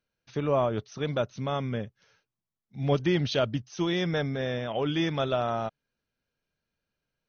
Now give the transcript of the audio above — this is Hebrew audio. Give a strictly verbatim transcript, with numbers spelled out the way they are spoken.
אפילו היוצרים בעצמם מודים שהביצועים הם עולים על ה...